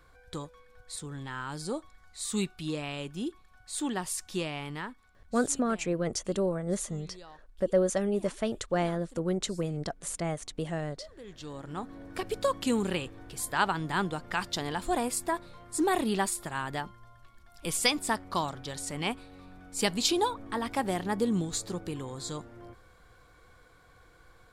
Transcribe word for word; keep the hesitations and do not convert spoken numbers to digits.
sul naso, sui piedi, sulla schiena. Once Marjorie went to the door and listened, but there was only the faint wail of the winter wind up the stairs to be heard. Un giorno capitò che un re, che stava andando a caccia nella foresta, smarrì la strada e senza accorgersene si avvicinò alla caverna del mostro peloso.